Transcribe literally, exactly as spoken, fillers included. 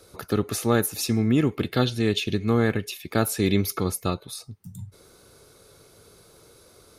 который посылается всему миру при каждой очередной ратификации Римского статуса.